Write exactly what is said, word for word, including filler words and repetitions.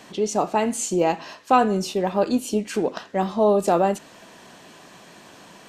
这小番茄放进去，然后一起煮，然后搅拌。